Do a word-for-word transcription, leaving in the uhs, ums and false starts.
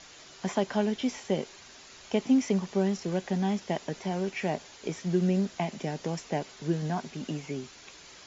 A psychologist said, getting Singaporeans to recognise that a terror threat is looming at their doorstep will not be easy.